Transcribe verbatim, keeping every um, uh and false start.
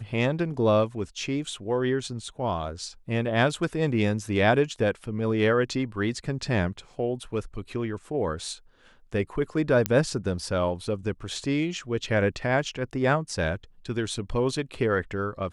hand in glove with chiefs, warriors, and squaws, and as with Indians, the adage that familiarity breeds contempt holds with peculiar force. They quickly divested themselves of the prestige which had attached at the outset to their supposed character of